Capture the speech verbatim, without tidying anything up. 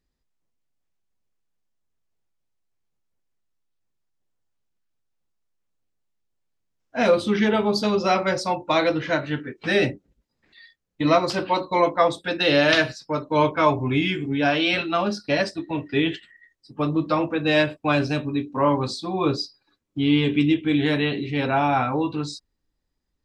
É, eu sugiro a você usar a versão paga do ChatGPT, e lá você pode colocar os P D Fs, você pode colocar o livro, e aí ele não esquece do contexto. Você pode botar um P D F com exemplo de provas suas e pedir para ele gerar, gerar outros.